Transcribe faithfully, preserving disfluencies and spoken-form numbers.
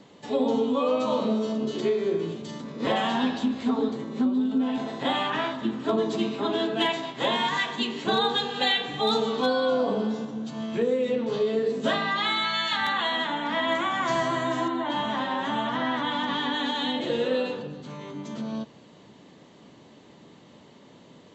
Oh, yeah. I keep coming, coming back. I keep coming, keep coming back. I keep coming back for more. Playing with fire.